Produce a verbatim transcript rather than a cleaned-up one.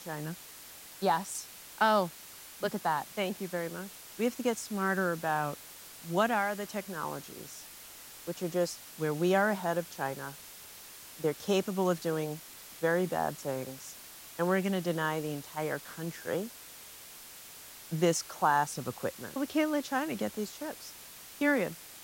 China. Yes. Oh, look at that. Thank you very much. We have to get smarter about what are the technologies, which are just where we are ahead of China. They're capable of doing very bad things, and we're going to deny the entire country this class of equipment. We can't let China get these chips, period.